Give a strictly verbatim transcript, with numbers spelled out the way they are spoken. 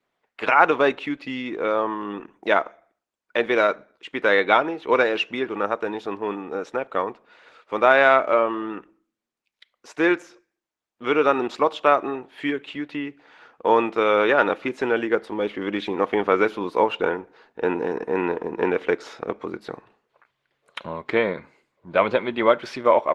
Gerade weil Cutie, ähm, ja, entweder spielt er ja gar nicht oder er spielt und dann hat er nicht so einen hohen äh, Snap-Count. Von daher, ähm, Stills würde dann im Slot starten für Cutie und äh, ja, in der vierzehner Liga zum Beispiel würde ich ihn auf jeden Fall selbstbewusst aufstellen in, in, in, in der Flex-Position. Okay, damit hätten wir die Wide Receiver auch ab